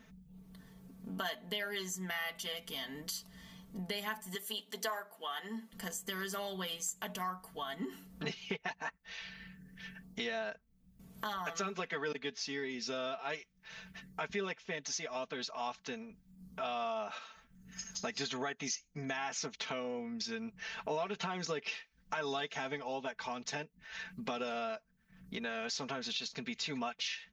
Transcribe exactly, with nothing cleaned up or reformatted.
But there is magic, and they have to defeat the Dark One, because there is always a Dark One. Yeah. Yeah. Um, that sounds like a really good series. Uh, I I feel like fantasy authors often uh, like just write these massive tomes, and a lot of times like I like having all that content, but uh, you know, sometimes it's just gonna be too much.